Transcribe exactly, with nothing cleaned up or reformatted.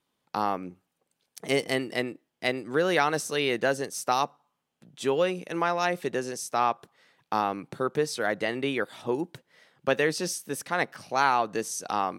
Um, and, and, and, and really, honestly, it doesn't stop joy in my life. It doesn't stop um, purpose or identity or hope. But there's just this kind of cloud, this um,